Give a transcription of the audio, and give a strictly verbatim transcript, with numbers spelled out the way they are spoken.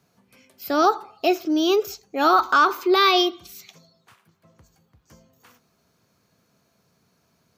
So it means row of lights.